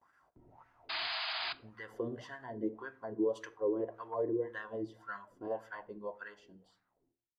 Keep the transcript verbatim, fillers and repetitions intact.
Their function and equipment was to provide avoidable damage from firefighting operations.